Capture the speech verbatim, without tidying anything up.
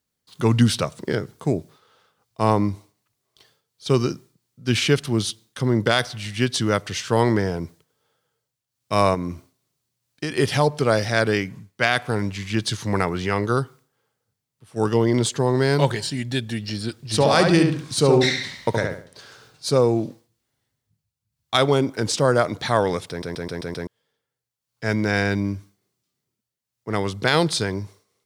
go do stuff. Yeah, cool. Um, so the the shift was coming back to jiu-jitsu after strongman. Um, it, it helped that I had a background in jiu-jitsu from when I was younger, before going into strongman. Okay, so you did do jiu-jitsu. So I did. So okay, so I went and started out in powerlifting, and then when I was bouncing,